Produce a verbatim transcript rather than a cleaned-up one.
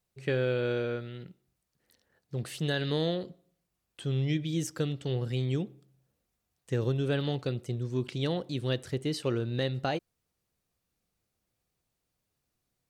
euh, donc finalement, ton newbies comme ton renew, tes renouvellements comme tes nouveaux clients, ils vont être traités sur le même pipe.